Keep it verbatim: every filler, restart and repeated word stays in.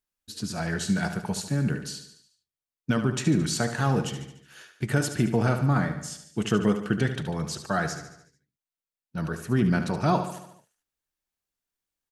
desires, and ethical standards. Number two, psychology, because people have minds, which are both predictable and surprising. Number three, mental health,